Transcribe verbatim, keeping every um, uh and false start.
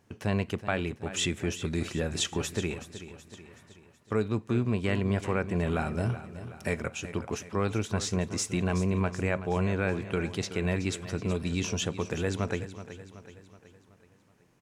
θα είναι και πάλι υποψήφιος το δύο χιλιάδες είκοσι τρία. Προειδοποιούμε για άλλη μια φορά την Ελλάδα, έγραψε ο Τούρκος πρόεδρος, να συνετιστεί, να μείνει μακριά από όνειρα, ρητορικές και ενέργειες που θα την οδηγήσουν σε αποτελέσματα